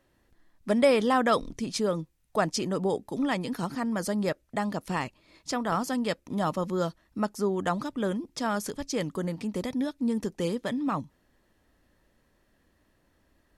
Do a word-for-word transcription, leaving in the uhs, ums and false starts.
Vấn đề lao động, thị trường, quản trị nội bộ cũng là những khó khăn mà doanh nghiệp đang gặp phải. Trong đó doanh nghiệp nhỏ và vừa mặc dù đóng góp lớn cho sự phát triển của nền kinh tế đất nước nhưng thực tế vẫn mỏng.